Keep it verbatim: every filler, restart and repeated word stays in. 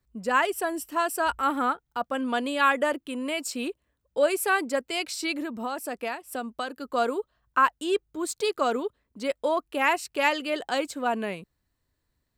जाहि संस्थासँ अहाँ अपन मनीआर्डर किनने छी ओहिसँ जतेक शीघ्र भऽ सकय सम्पर्क करू आ ई पुष्टि करू जे ओ कैश कयल गेल अछि वा नहि।